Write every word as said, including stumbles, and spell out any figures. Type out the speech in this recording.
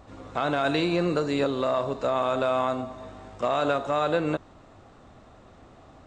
عن علي رضي الله تعالى عنه قال قال